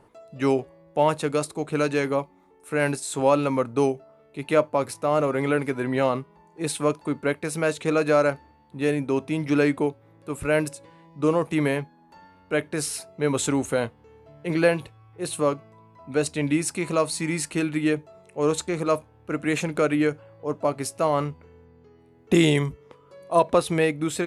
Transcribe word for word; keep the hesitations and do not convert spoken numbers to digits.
जो पाँच अगस्त को खेला जाएगा। फ्रेंड्स, सवाल नंबर दो कि क्या पाकिस्तान और इंग्लैंड के दरमियान इस वक्त कोई प्रैक्टिस मैच खेला जा रहा है, यानी दो तीन जुलाई को? तो फ्रेंड्स, दोनों टीमें प्रैक्टिस में मसरूफ़ हैं। इंग्लैंड इस वक्त वेस्ट इंडीज़ के ख़िलाफ़ सीरीज़ खेल रही है और उसके ख़िलाफ़ प्रिपरेशन कर रही है, और पाकिस्तान टीम आपस में एक दूसरे